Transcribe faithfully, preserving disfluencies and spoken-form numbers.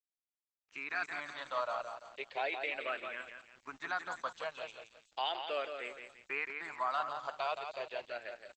ਚੀਰਾ ਦੇਣ ਦੇ ਦੌਰਾਨ ਦਿਖਾਈ ਦੇਣ ਵਾਲੀਆਂ ਗੁੰਝਲਾਂ ਤੋਂ ਬਚਣ ਲਈ ਆਮ ਤੌਰ ਤੇ ਪੇਟ ਦੇ ਵਾਲਾਂ ਨੂੰ ਹਟਾ ਦਿੱਤਾ ਜਾਂਦਾ ਹੈ।